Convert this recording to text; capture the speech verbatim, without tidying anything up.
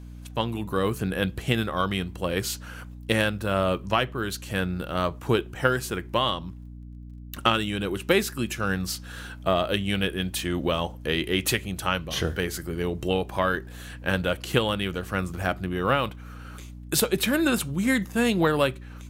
fungal growth and, and pin an army in place. And uh, Vipers can uh, put Parasitic Bomb on a unit, which basically turns uh, a unit into, well, a, a ticking time bomb. Sure. Basically, they will blow apart and uh, kill any of their friends that happen to be around. So it turned into this weird thing where, like,